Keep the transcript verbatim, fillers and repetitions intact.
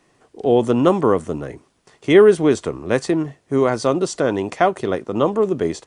or the number of the name. Here is wisdom. Let him who has understanding calculate the number of the beast,